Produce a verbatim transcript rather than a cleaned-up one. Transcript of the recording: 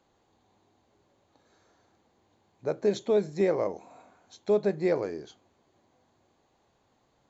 да ты что сделал что ты делаешь